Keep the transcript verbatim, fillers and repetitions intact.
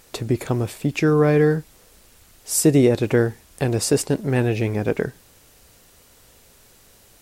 to become a feature writer, city editor, and assistant managing editor.